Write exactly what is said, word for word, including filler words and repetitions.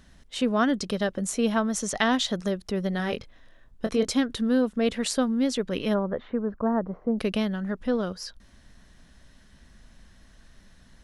She wanted to get up and see how Missus Ashe had lived through the night, but the attempt to move made her so miserably ill that she was glad to sink again on her pillows.